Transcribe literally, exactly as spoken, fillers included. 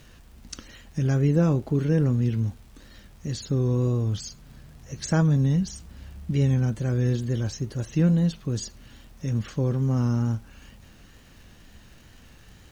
En la vida ocurre lo mismo. Esos exámenes vienen a través de las situaciones, pues en forma